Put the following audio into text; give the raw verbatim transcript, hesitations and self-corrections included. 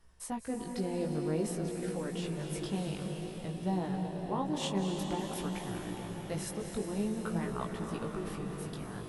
Second day of the races before a chance came, and then, while the Shermans' backs were turned, they slipped away in the crowd to the open fields again.